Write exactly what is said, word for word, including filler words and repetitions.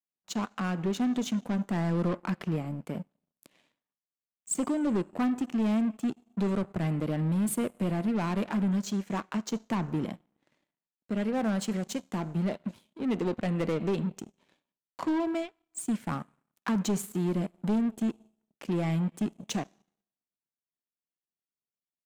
già a duecentocinquanta euro a cliente. Secondo voi quanti clienti dovrò prendere al mese per arrivare ad una cifra accettabile? Per arrivare a una cifra accettabile io ne devo prendere venti. Come si fa a gestire venti clienti? Cioè,